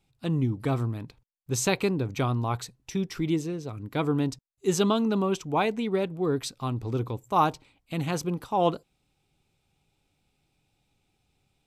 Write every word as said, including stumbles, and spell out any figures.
a new government. The second of John Locke's two treatises on government is among the most widely read works on political thought and has been called